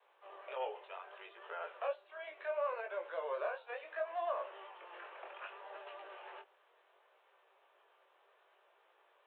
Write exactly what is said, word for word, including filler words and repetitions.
No, Tom, three's a crowd. Us three? Come on, that don't go with us. Now you come along.